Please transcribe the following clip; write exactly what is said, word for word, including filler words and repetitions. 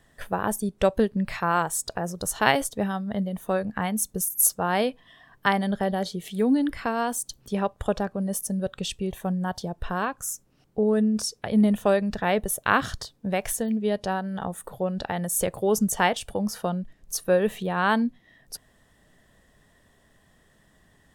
quasi doppelten Cast. Also das heißt, wir haben in den Folgen eins bis zwei einen relativ jungen Cast. Die Hauptprotagonistin wird gespielt von Nadja Parks. Und in den Folgen drei bis acht wechseln wir dann aufgrund eines sehr großen Zeitsprungs von zwölf Jahren